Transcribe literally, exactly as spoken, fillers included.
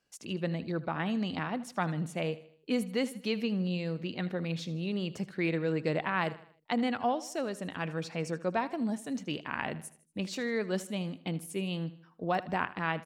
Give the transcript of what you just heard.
even that you're buying the ads from and say, is this giving you the information you need to create a really good ad? And then also as an advertiser, go back and listen to the ads. Make sure you're listening and seeing what that ad